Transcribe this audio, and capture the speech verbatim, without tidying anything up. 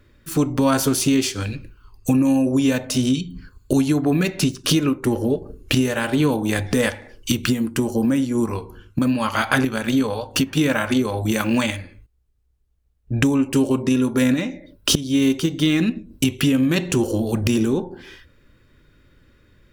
Football Association onongo wi ati oyubo me tic kilo tuko piero aryo wi adek i piem tuko me Euro me mwaka alip aryo ki piero aryo wi ang'wen. Dul tuko odilo bene ki ye ki gin i piem me tuko odilo